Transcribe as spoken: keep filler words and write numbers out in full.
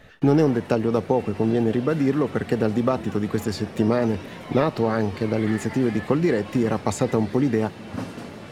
Non è un dettaglio da poco e conviene ribadirlo perché dal dibattito di queste settimane, nato anche dalle iniziative di Coldiretti, era passata un po' l'idea